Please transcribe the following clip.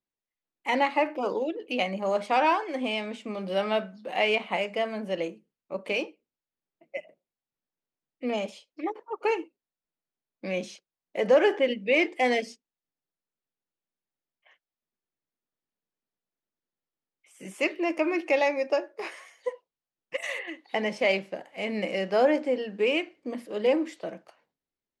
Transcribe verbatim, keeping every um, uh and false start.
أنا أحب أقول يعني هو شرعًا هي مش ملزمة بأي حاجة منزلية، أوكي؟ ماشي، ما أوكي، ماشي. إدارة البيت أنا ش س سيبني أكمّل كلامي طيب. أنا شايفة إن إدارة البيت مسؤولية مشتركة.